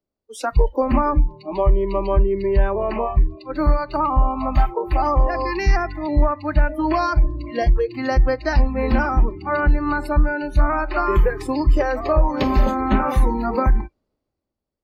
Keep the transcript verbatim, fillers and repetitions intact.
Sakokoma, my money, my money, me I want more. Odorota, my bakofa, like any have to work, put that to work. Like we, like we time me now. Running my summer in Sarata. Who cares going on? Nobody.